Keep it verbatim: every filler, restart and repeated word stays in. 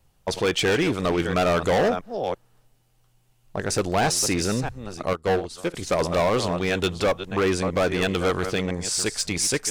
Let's play charity, even though we've met our goal. Like I said, last season, our goal was fifty thousand dollars, and we ended up raising by the end of everything sixty-six